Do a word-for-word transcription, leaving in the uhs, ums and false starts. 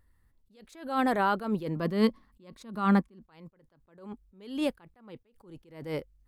யக்ஷகான ராகம் என்பது யக்ஷகானத்தில் பயன்படுத்தப்படும் மெல்லிய கட்டமைப்பைக் குறிக்கிறது.